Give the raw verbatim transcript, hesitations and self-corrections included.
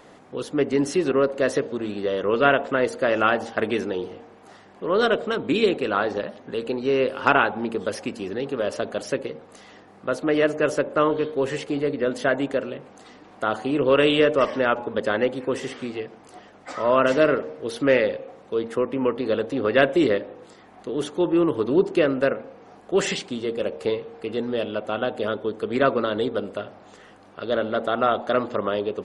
उसमें जिनसी जरूरत कैसे पूरी की जाए। रोजा रखना इसका इलाज हरगिज नहीं है। रोजा रखना भी एक इलाज है, लेकिन ये हर आदमी के बस की चीज नहीं कि वह ऐसा कर सके। बस मैं यह कर सकता हूं कि कोशिश कीजिए कि जल्द शादी कर लें। ताखीर हो रही है तो अपने आप को बचाने की कोशिश कीजिए, और अगर उसमें कोई छोटी मोटी गलती हो जाती है तो उसको भी उन हुदूद के अंदर कोशिश कीजिए कि रखें कि जिनमें अल्लाह ताला के यहाँ कोई कबीरा गुनाह नहीं बनता। अगर अल्लाह ताला करम फरमाएंगे तो